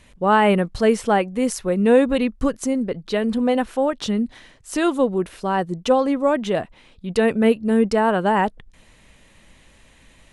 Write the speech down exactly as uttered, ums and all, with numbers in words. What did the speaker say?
Why, in a place like this where nobody puts in but gentlemen a fortune, silver would fly the Jolly Roger. You don't make no doubt of that.